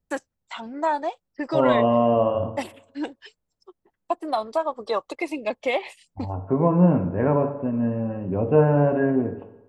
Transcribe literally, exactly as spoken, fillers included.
진짜 장난해? 그거를 와, 같은 남자가 보기에 어떻게 생각해? 아, 그거는 내가 봤을 때는 여자를